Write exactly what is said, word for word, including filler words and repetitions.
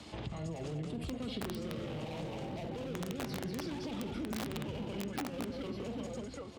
아유, 어머님 섭섭하시겠어요. 아빠는 은근 재수생사 같은데요. 이렇게 많으셔서.